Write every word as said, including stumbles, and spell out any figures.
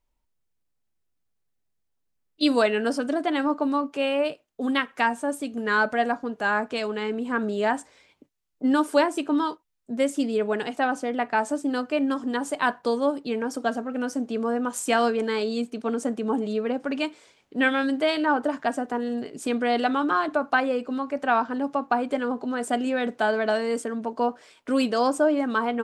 Y bueno, nosotros tenemos como que una casa asignada para la juntada que una de mis amigas no fue así como decidir, bueno, esta va a ser la casa, sino que nos nace a todos irnos a su casa porque nos sentimos demasiado bien ahí, tipo nos sentimos libres, porque normalmente en las otras casas están siempre la mamá, el papá y ahí como que trabajan los papás y tenemos como esa libertad, ¿verdad? De ser un poco ruidosos y demás.